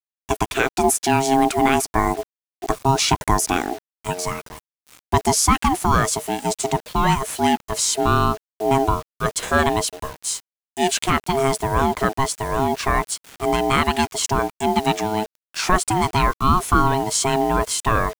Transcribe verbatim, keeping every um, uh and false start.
If the captain steers you into an iceberg, the whole ship goes down. Exactly. But the second philosophy is to deploy a fleet of small, nimble, autonomous boats. Each captain has their own compass, their own charts, and they navigate the storm individually, trusting that they are all following the same North Star,